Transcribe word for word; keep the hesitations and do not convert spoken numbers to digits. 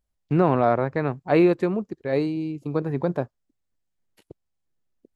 No, la verdad que no. Hay opción múltiple, hay cincuenta cincuenta.